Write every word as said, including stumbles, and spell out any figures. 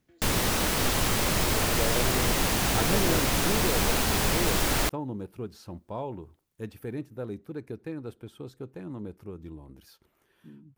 Então, no metrô de São Paulo, é diferente da leitura que eu tenho das pessoas que eu tenho no metrô de Londres.